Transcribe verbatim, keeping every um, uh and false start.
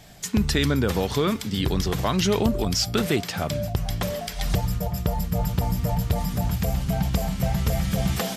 Themen der Woche, die unsere Branche und uns bewegt haben.